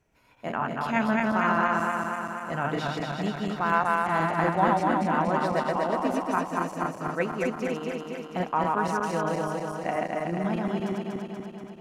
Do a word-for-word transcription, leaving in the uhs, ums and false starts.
and on camera class, and audition technique class, and I want to acknowledge that all of these classes have great degree and offer skills that you might need